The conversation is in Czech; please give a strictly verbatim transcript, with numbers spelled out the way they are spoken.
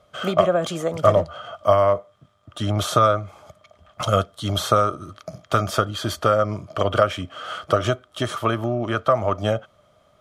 Výběrové řízení. Ano. A tím se, tím se ten celý systém prodraží. Takže těch vlivů je tam hodně.